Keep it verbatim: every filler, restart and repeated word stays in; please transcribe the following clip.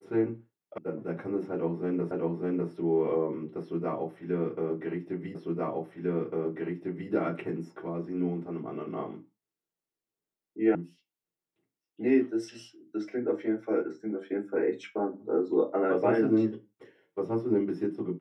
Willen, dann dann kann es halt auch sein dass halt auch sein, dass du ähm, dass du da auch viele, äh, Gerichte wie dass du da auch viele, äh, Gerichte wiedererkennst quasi nur unter 'nem anderen Namen. Ja. Ne, das ist das klingt auf jeden Fall das klingt auf jeden Fall echt spannend. Also, an Was hast du denn was hast du denn bis jetzt so